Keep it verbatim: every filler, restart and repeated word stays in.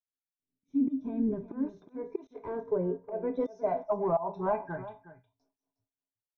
She became the first Turkish athlete ever to set a world record.